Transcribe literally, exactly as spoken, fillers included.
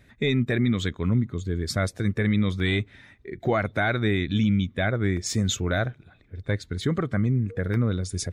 en términos económicos de desastre, en términos de eh, coartar, de limitar, de censurar la libertad de expresión, pero también en el terreno de las desafíos.